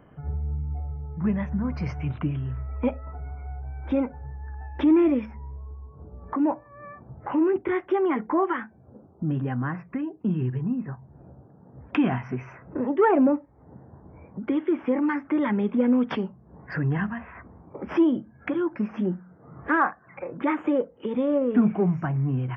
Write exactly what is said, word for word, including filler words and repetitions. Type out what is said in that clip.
Buenas noches, Tiltil. Eh, ¿Quién... quién eres? ¿Cómo... cómo entraste a mi alcoba? Me llamaste y he venido. ¿Qué haces? Duermo. Debe ser más de la medianoche. ¿Soñabas? Sí, creo que sí. Ah, ya sé, eres... tu compañera.